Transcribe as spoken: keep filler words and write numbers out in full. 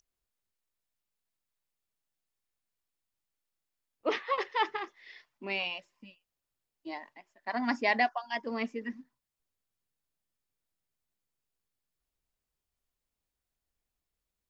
Messi. Ya, eh, sekarang masih ada apa enggak tuh Messi tuh?